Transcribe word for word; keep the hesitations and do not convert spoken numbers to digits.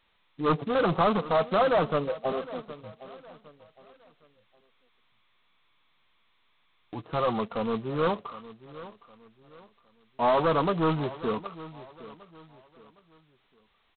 Yaşıyorum kanka, saat ne alakalı? Uçar ama kanadı yok. Ağlar ama göz yok.